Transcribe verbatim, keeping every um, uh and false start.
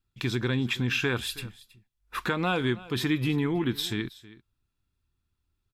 из ограниченной шерсти. В канаве посередине улицы